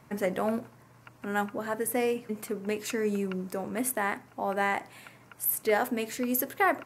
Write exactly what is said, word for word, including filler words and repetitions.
I don't, I don't know what I have to say. To make sure you don't miss that, all that stuff, make sure you subscribe.